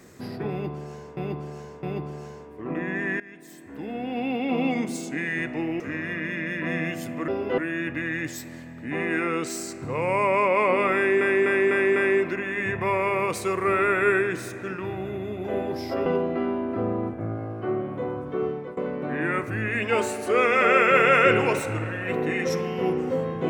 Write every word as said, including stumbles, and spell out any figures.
Viņas ceļos kritišu